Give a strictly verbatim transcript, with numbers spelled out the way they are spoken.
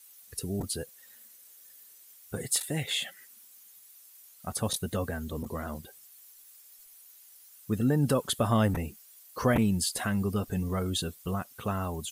towards it. But it's fish. I toss the dog end on the ground. With lindocks behind me, cranes tangled up in rows of black clouds